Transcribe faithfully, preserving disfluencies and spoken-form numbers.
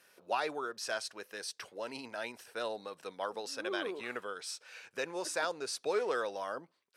why we're obsessed with this twenty-ninth film of the Marvel Cinematic Ooh. Universe. Then we'll sound the spoiler alarm.